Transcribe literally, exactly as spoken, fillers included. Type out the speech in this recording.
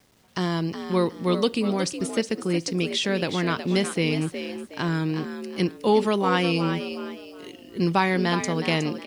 Um, we're, we're looking more specifically to make sure that we're not missing um, an overlying environmental, again,